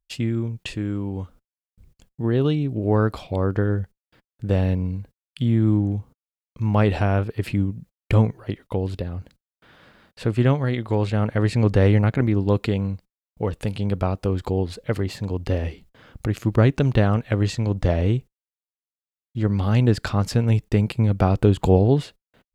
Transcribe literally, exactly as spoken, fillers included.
you to really work harder than you might have if you don't write your goals down. So if you don't write your goals down every single day, you're not going to be looking or thinking about those goals every single day. But if you write them down every single day, your mind is constantly thinking about those goals,